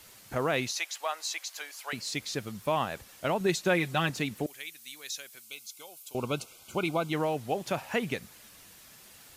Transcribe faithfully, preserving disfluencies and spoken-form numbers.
Perez six one, six two three, six seven five. And on this day in nineteen fourteen, in the U S Open Men's Golf Tournament, twenty-one-year-old Walter Hagen